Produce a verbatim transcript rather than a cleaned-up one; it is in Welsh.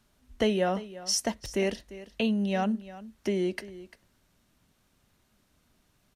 Deio, stepdir, eingion, dug.